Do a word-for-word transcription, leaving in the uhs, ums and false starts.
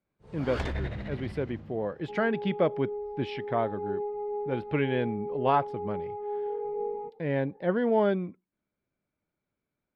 investor group, as we said before, is trying to keep up with the Chicago group that is putting in lots of money. And everyone